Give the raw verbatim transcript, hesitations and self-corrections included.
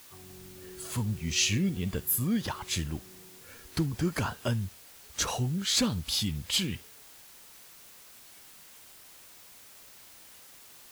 风雨十年的滋雅之路，懂得感恩，崇尚品质。